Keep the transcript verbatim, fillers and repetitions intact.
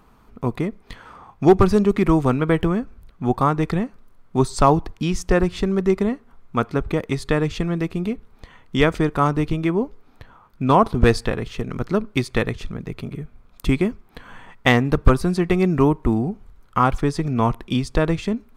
Okay, वो person जो कि रो वन में बैठे हुए हैं वो कहाँ देख रहे हैं, वो साउथ ईस्ट डायरेक्शन में देख रहे हैं, मतलब क्या इस डायरेक्शन में देखेंगे, या फिर कहाँ देखेंगे वो नॉर्थ वेस्ट डायरेक्शन में, मतलब इस डायरेक्शन में देखेंगे, ठीक है। And the person sitting in row to are facing north east direction,